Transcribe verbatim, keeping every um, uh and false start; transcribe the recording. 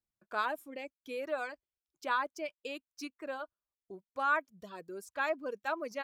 काळफुडें केरळ, च्याचें एक चिक्र उपाट धादोसकाय भरता म्हज्यांत.